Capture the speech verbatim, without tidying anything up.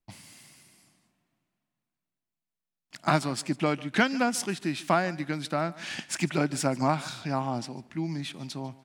Also es gibt Leute, die können das richtig feiern, die können sich da. Es gibt Leute, die sagen, ach ja, so blumig und so.